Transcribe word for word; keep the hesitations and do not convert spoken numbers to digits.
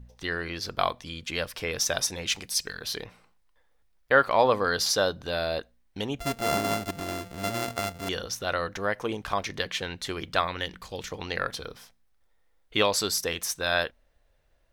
theories about the J F K assassination conspiracy. Eric Oliver has said that many people believe ideas that are directly in contradiction to a dominant cultural narrative. He also states that